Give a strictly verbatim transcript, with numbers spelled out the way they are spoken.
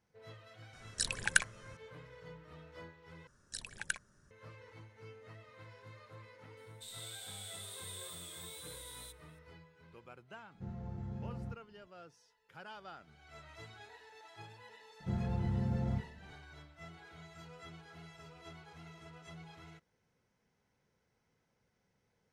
Dobar dan, pozdravlja vas karavan.